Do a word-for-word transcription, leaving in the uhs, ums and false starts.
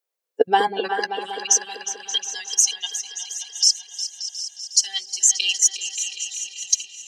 The man looked at me noticing nothing, turned his gaze